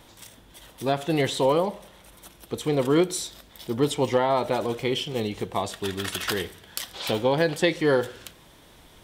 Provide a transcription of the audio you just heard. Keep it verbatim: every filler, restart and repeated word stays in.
left in your soil between the roots, the roots will dry out at that location and you could possibly lose the tree. So go ahead and take your